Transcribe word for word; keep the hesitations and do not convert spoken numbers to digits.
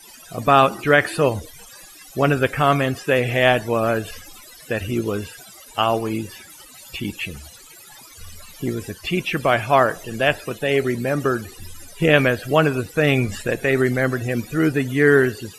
about Drexel, one of the comments they had was that he was always teaching. He was a teacher by heart, and that's what they remembered him as one of the things that they remembered him through the years, is